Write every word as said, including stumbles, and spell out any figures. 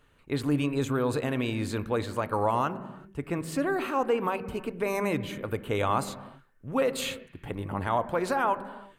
is leading Israel's enemies in places like Iran to consider how they might take advantage of the chaos, which, depending on how it plays out,